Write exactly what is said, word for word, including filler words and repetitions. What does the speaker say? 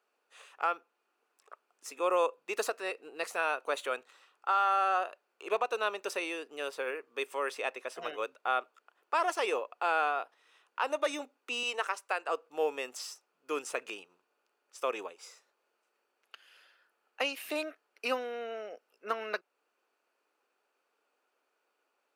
Um, siguro, dito sa te- next na question, uh, ibabato namin to sa iyo, nyo, sir, before si Ate Ka sumagot. Uh, para sa'yo, uh, ano ba yung pinaka-standout moments dun sa game, story-wise? I think, yung, nung nag